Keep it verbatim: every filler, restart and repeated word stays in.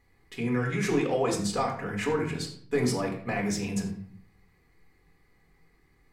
are usually always in stock during shortages, things like magazines and